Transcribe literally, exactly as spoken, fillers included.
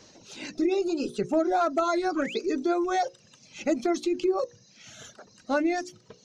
Training for a biography in the web and persecute on it.